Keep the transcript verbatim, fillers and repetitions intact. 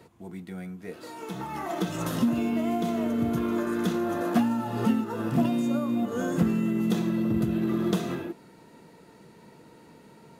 we'll be doing this.